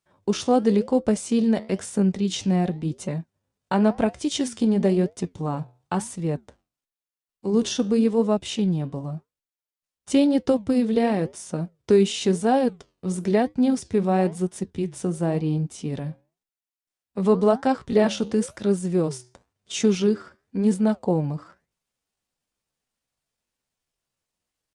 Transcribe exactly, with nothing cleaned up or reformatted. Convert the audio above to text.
ушла далеко по сильно эксцентричной орбите. Она практически не дает тепла, а свет. Лучше бы его вообще не было. Тени то появляются, то исчезают, взгляд не успевает зацепиться за ориентиры. В облаках пляшут искры звезд, чужих, незнакомых.